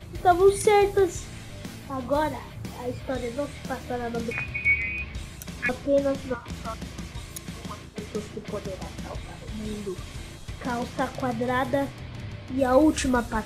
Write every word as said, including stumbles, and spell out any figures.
Estamos certos. Agora, a história não se passará no mundo. Apenas nós somos que poderá salvar o mundo. Calça quadrada e a última parte.